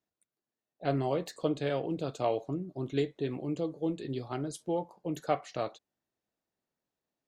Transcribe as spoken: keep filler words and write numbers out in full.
Erneut konnte er untertauchen und lebte im Untergrund in Johannesburg und Kapstadt.